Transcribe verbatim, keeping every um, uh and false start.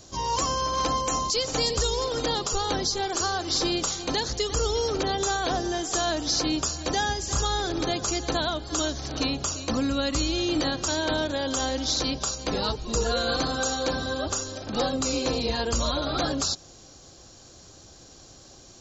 چې سندونه په شرهار شي دښتې غرونه لاله زار شي د اسمان د کتاب مخ کې ګلورینه هره لار شي بیا پوره به مې ارمان